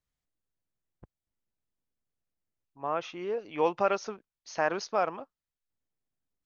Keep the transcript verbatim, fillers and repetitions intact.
Maaş iyi. Yol parası servis var mı?